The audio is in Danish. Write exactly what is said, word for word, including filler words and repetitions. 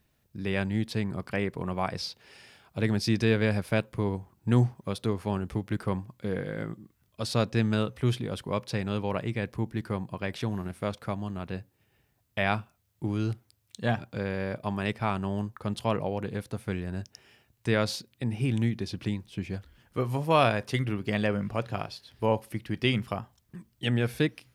lære nye ting og greb undervejs. Og det kan man sige, det er jeg ved at have fat på nu, og stå foran et publikum. Øh, og så det med pludselig at skulle optage noget, hvor der ikke er et publikum, og reaktionerne først kommer, når det er ude, ja. øh, og man ikke har nogen kontrol over det efterfølgende. Det er også en helt ny disciplin, synes jeg. Hvorfor tænkte du, du gerne lave en podcast? Hvor fik du ideen fra? Jamen, jeg fik